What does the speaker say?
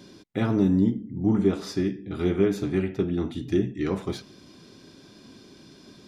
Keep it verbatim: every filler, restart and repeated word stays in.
Hernani, bouleversé, révèle sa véritable identité et offre ses